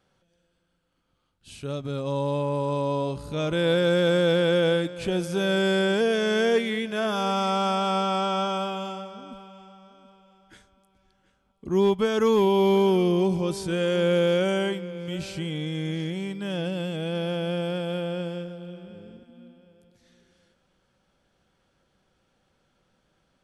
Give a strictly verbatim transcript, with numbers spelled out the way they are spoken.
شب آخره که زینب روبرو حسین میشینه،